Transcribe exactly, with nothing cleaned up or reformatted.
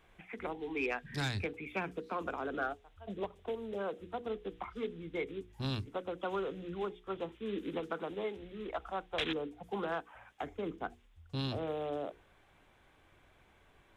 الصحة العمومية كان في شهر سبتمبر على ما أعتقد، وقت كان في فترة التحويل الوزاري، في فترة اللي هو توجه فيه إلى البرلمان لإقرار الحكومة الثالثة.